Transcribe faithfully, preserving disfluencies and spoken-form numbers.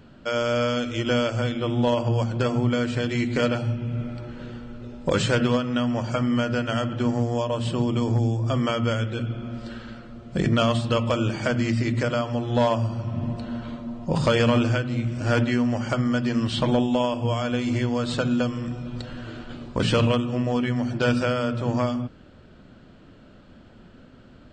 لا إله إلا الله وحده لا شريك له وأشهد أن محمدا عبده ورسوله. أما بعد، فإن أصدق الحديث كلام الله، وخير الهدي هدي محمد صلى الله عليه وسلم، وشر الأمور محدثاتها،